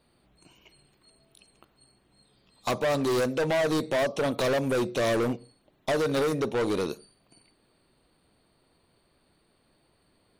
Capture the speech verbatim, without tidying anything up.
அப்ப அங்கு எந்த மாதிரி பாத்திரம் களம் வைத்தாலும் அது நிறைந்து போகிறது.